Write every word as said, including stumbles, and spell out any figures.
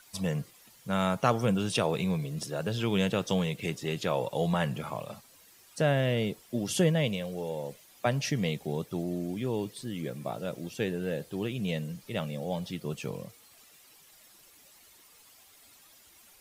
那大部分都是叫我英文名字啊，但是如果你要叫中文，也可以直接叫我欧曼就好了。在五岁那一年，我搬去美国读幼稚园吧，对，五岁对不对？读了一年一两年，我忘记多久了。